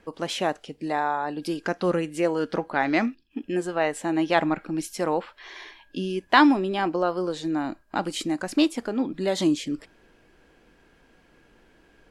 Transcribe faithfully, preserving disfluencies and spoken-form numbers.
площадки для людей, которые делают руками. Называется она «Ярмарка мастеров». И там у меня была выложена обычная косметика, ну, для женщин.